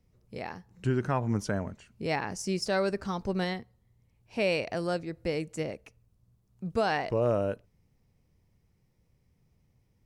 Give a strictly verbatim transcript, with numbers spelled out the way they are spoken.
Yeah. Do the compliment sandwich. Yeah. So you start with a compliment. Hey, I love your big dick. But. But.